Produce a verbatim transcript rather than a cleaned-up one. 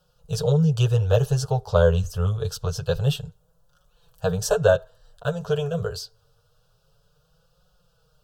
is only given metaphysical clarity through explicit definition. Having said that, I'm including numbers.